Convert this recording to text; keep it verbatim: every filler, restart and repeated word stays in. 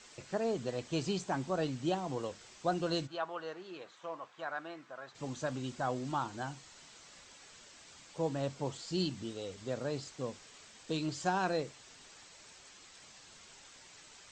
E credere che esista ancora il diavolo quando le diavolerie sono chiaramente responsabilità umana? Come è possibile, del resto, pensare